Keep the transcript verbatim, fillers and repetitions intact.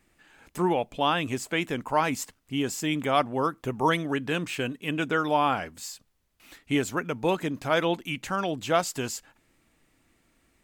Through applying his faith in Christ, he has seen God work to bring redemption into their lives. He has written a book entitled Eternal Justice,